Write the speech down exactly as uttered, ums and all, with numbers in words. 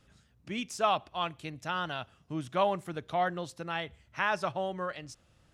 beats up on Quintana, who's going for the Cardinals tonight, has a homer and